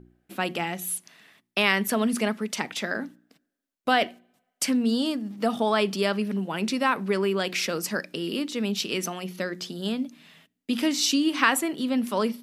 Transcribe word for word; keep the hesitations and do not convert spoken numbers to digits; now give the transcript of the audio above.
I guess, and someone who's going to protect her. But to me, the whole idea of even wanting to do that really, like, shows her age. I mean, she is only thirteen, because she hasn't even fully